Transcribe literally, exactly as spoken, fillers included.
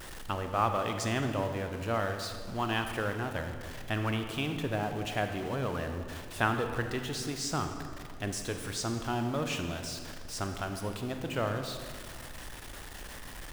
Ali Baba examined all the other jars, one after another, and when he came to that which had the oil in, found it prodigiously sunk, and stood for some time motionless, sometimes looking at the jars,